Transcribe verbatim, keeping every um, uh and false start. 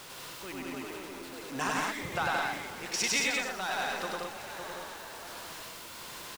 कोई नारी होता है, एक शिष्य होता है, तो